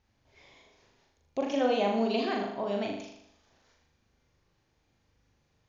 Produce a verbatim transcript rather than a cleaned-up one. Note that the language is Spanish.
porque lo veía muy lejano, obviamente.